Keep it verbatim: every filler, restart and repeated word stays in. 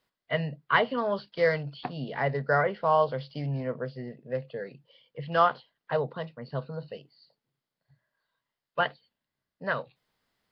and I can almost guarantee either Gravity Falls or Steven Universe's victory. If not, I will punch myself in the face. But, no.